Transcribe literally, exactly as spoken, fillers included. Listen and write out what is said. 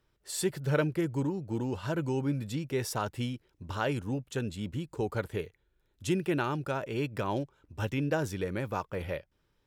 سکھ دھرم کے گرو گرو ہرگوبند جی کے ساتھی بھائی روپ چند جی بھی کھوکھر تھے، جن کے نام کا ایک گاؤں بھٹنڈہ ضلع میں واقع ہے۔